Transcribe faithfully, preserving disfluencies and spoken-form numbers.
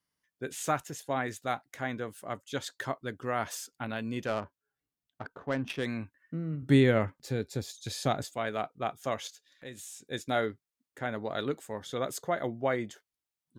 that satisfies that kind of, I've just cut the grass and I need a a quenching mm. beer to, to to satisfy that that thirst is is now kind of what I look for. So that's quite a wide